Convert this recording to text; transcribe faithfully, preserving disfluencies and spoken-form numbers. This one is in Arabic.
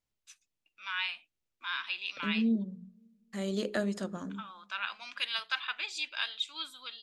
معاه، مع هيليق معاه. مم. هيليق قوي طبعا. او طرح ممكن لو طرحه بيج يبقى الشوز وال